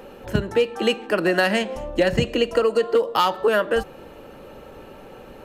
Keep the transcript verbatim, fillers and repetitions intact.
पे क्लिक कर देना है। जैसे ही क्लिक करोगे तो आपको यहाँ पे